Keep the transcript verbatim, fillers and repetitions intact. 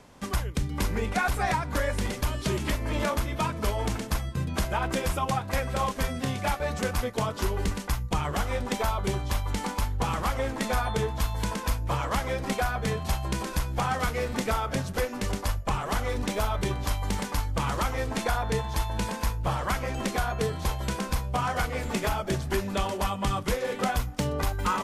Me can say I'm crazy. She kicked me out the back door. That is how I end up in the garbage with me quattro. Parang in the garbage. Parang in the garbage. Parang in the garbage. Parang in the garbage bin. Parang in the garbage. Parang in the garbage. Parang in the garbage. Parang in the garbage bin. Now I'm a vagrant.